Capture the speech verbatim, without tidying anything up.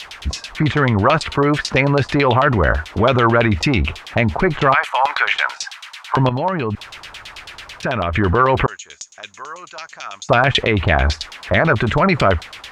Featuring rust-proof stainless steel hardware, weather-ready teak, and quick-dry foam cushions. For Memorial ten off your Burrow purchase at burrow dot com slash acast and up to twenty-five